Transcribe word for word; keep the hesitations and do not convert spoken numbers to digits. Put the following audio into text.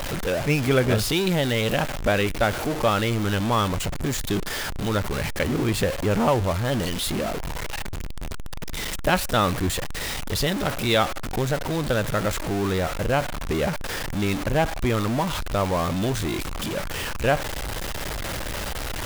Niin kyllä kyllä. Siihen ei räppäri tai kukaan ihminen maailmassa pysty muuta kuin ehkä Juise ja rauha hänen sijalle. Tästä on kyse. Ja sen takia, kun sä kuuntelet, rakas kuulija, räppiä, niin räppi on mahtavaa musiikkia. Rap...